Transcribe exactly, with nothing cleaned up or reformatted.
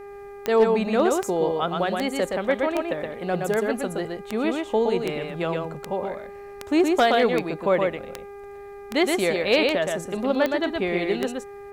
There will be no school on Wednesday, September twenty-third, in observance of the Jewish holy day of Yom Kippur. Please plan your week accordingly. This year, A H S has implemented a period in the